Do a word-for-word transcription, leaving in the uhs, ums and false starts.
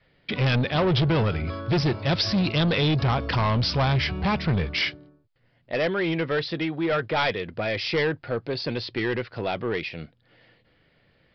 And eligibility. Visit f c m a dot com slash patronage. At Emory University, we are guided by a shared purpose and a spirit of collaboration.